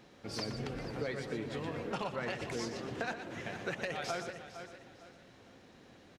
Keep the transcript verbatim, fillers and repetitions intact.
Great speech. Great speech.